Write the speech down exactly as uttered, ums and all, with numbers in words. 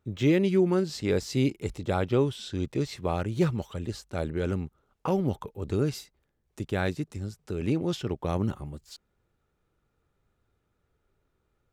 J N U منٛز سیٲسی احتجاجو سۭتۍ ٲسۍ واریاہ مخلص طٲلب علم اوٕ مۄکھٕ اداسۍ تکیاز تہنٛز تعلیم ٲس رکاونہٕ آمٕژ۔